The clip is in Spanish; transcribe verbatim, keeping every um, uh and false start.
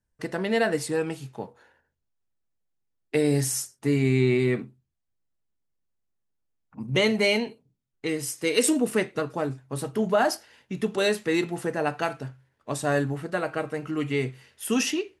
que también era de Ciudad de México. Este, venden, este, es un buffet tal cual. O sea, tú vas y tú puedes pedir buffet a la carta. O sea, el buffet a la carta incluye sushi.